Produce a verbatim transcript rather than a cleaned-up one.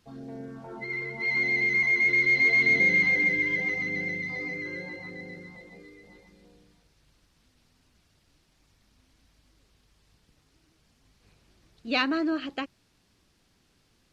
山の畑